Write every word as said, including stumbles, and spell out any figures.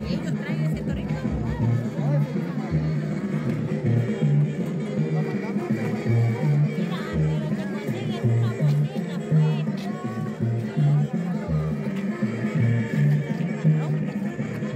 Ellos traen ese torito.